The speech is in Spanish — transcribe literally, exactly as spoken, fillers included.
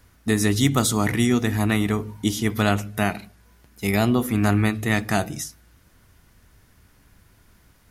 Desde allí pasó a Río de Janeiro y Gibraltar, llegando finalmente a Cádiz.